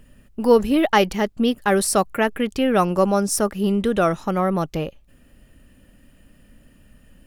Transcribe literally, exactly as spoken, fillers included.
গভীৰ আধ্যাত্মিক আৰু চক্ৰাকৃতিৰ ৰংগমঞ্চক হিন্দু দৰ্শনৰ মতে